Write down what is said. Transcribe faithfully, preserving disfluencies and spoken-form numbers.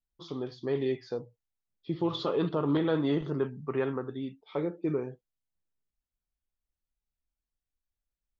فرصة إن الإسماعيلي يكسب، في فرصة إنتر ميلان يغلب ريال مدريد، حاجات كده يعني.